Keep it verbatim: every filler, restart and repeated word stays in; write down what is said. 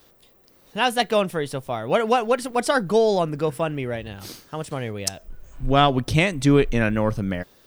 How's that going for you so far? What what what's what's our goal on the GoFundMe right now? How much money are we at? Well, we can't do it in a North America.